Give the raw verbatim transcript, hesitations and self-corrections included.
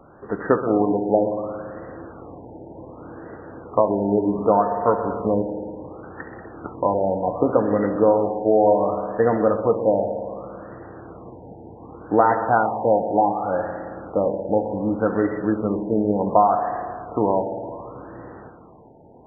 the triple will look like. Probably a really dark purple snake. Um, I think I'm going to go for, I think I'm going to put the black asphalt blocker that most of you have recently seen me unbox two oh.